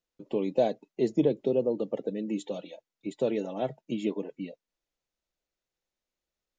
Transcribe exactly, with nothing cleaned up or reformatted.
En l'actualitat és directora del Departament d'Història, Història de l'Art i Geografia.